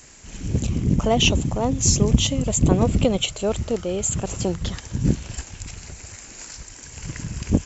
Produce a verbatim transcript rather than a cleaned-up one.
clash of clans лучшие расстановки на четвертую ds картинки